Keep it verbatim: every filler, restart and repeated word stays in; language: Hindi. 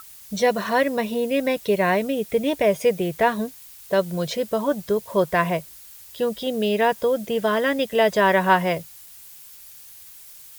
जब हर महीने मैं किराए में इतने पैसे देता हूँ, तब मुझे बहुत दुख होता है, क्योंकि मेरा तो दिवाला निकला जा रहा है।